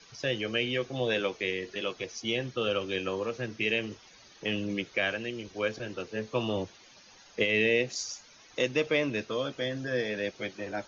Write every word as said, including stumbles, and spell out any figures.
no sé, yo me guío como de lo que, de lo que siento, de lo que logro sentir en, en mi carne y mis huesos. Entonces como es, es depende, todo depende de, de, pues, de la